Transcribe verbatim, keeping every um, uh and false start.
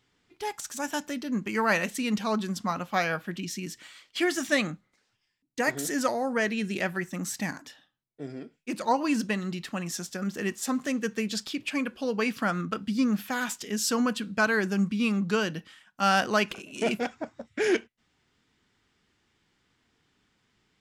Dex, because I thought they didn't. But you're right. I see intelligence modifier for D Cs. Here's the thing. Dex mm-hmm. is already the everything stat. Mm-hmm. It's always been in D twenty systems, and it's something that they just keep trying to pull away from. But being fast is so much better than being good. Uh, like... If,